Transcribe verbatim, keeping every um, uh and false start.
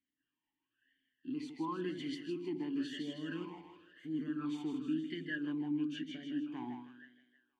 Le scuole gestite dalle suore furono assorbite dalla municipalità.